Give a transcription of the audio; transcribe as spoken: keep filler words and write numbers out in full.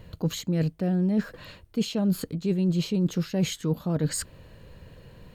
śmiertelnych, tysiąc dziewięćdziesiąt sześć chorych